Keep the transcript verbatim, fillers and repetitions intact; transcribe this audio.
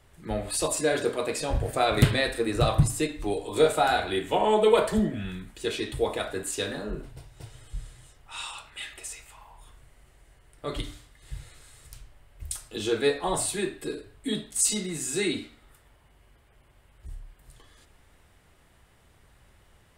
mon sortilège de protection pour faire les maîtres des arts mystiques, pour refaire les vents de Watoum. Piocher trois cartes additionnelles. Ah, oh, même que c'est fort. Ok. Je vais ensuite utiliser